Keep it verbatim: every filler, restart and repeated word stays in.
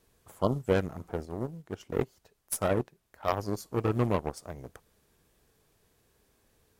Von werden an Person, Geschlecht, Zeit, Kasus oder Numerus angepasst.